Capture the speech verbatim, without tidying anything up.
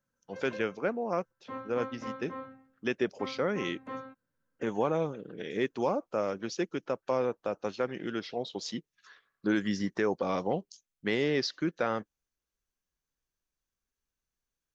En fait, j'ai vraiment hâte de la visiter l'été prochain et, et voilà. Et toi, t'as, je sais que t'as pas, t'as, t'as jamais eu le chance aussi de le visiter auparavant, mais est-ce que tu as